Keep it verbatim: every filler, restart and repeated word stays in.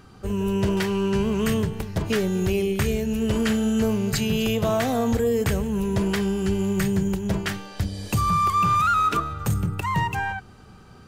എന്നിൽ എന്നും ജീവാമൃതം